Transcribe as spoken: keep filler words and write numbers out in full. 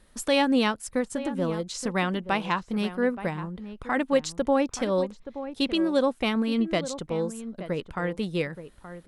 Stay on the outskirts of the village, surrounded by half an acre of ground, part of which the boy tilled, keeping the little family in vegetables a great part of the year.